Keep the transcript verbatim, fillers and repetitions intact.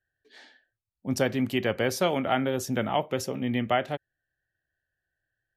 Und seitdem geht er besser und andere sind dann auch besser. Und in dem Beitrag